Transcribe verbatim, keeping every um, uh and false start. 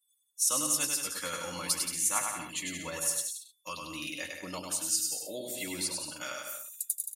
Sunsets occur almost exactly due west of the equinoxes for all viewers on Earth.